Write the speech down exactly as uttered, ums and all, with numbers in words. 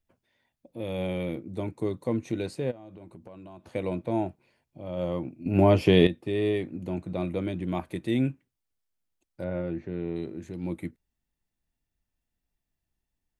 Euh, donc, euh, comme tu le sais, hein, donc pendant très longtemps, euh, moi j'ai été donc dans le domaine du marketing. Euh, je, je m'occupe